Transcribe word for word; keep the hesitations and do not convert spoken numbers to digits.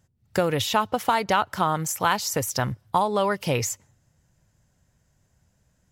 Go to shopify.com slash system, all lowercase.